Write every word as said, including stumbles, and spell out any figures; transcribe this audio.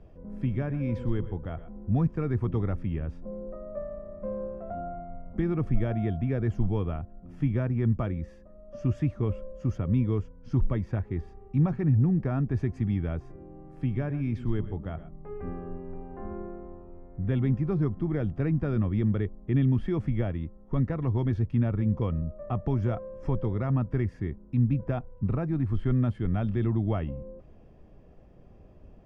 Figari y su época. Muestra de fotografías. Pedro Figari el día de su boda. Figari en París. Sus hijos, sus amigos, sus paisajes. Imágenes nunca antes exhibidas. Figari y su época. Del veintidós de octubre al treinta de noviembre, en el Museo Figari, Juan Carlos Gómez, esquina Rincón. Apoya Fotograma trece. Invita Radiodifusión Nacional del Uruguay.